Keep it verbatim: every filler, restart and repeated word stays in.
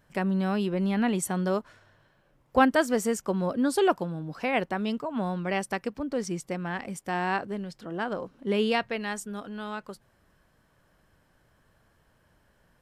camino y venía analizando cuántas veces como, no solo como mujer, también como hombre, hasta qué punto el sistema está de nuestro lado. Leí apenas, no, no acostumbrado.